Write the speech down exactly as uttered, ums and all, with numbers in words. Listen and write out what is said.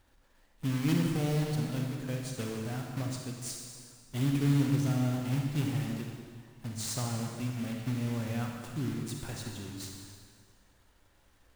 In uniforms and overcoats they were without muskets, entering the bazaar empty-handed and silently making their way out through its passages.